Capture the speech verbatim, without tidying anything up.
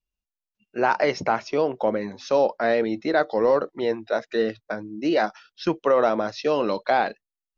La estación comenzó a emitir a color mientras que expandía su programación local.